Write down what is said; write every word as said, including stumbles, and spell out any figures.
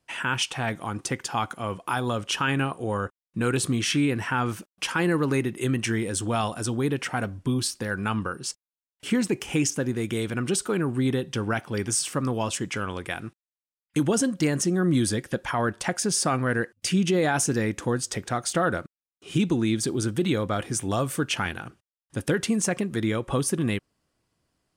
hashtag on TikTok of I love China or Notice Me She and have China-related imagery as well as a way to try to boost their numbers. Here's the case study they gave, and I'm just going to read it directly. This is from the Wall Street Journal again. It wasn't dancing or music that powered Texas songwriter T J Asadeh towards TikTok stardom. He believes it was a video about his love for China. The thirteen-second video posted in April